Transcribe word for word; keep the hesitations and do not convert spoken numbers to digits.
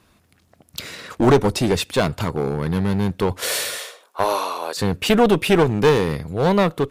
오래 버티기가 쉽지 않다고. 왜냐면은 또 아, 지금 피로도 피로인데 워낙 또